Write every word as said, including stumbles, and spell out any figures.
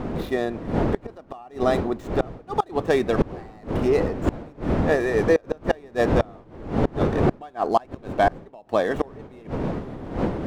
Look at the body language stuff. But nobody will tell you they're bad kids. I mean, they, they, they'll tell you that uh, you know, they might not like them as basketball players or N B A players.